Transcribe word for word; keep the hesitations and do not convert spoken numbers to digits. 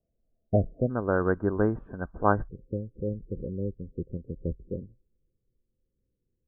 A similar regulation applies to same forms of emergency contraception.